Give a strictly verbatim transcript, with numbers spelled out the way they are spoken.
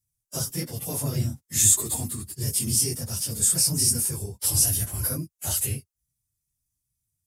Partez pour trois fois rien. Jusqu'au trente août, la Tunisie est à partir de soixante-dix-neuf euros. Transavia point com, partez.